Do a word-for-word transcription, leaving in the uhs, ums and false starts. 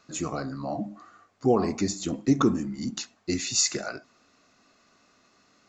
naturellement pour les questions économiques et fiscales.